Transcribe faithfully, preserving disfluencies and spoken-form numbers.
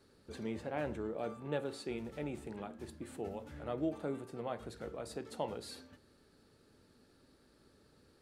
To me, he said, "Andrew, I've never seen anything like this before." And I walked over to the microscope. I said, "Thomas,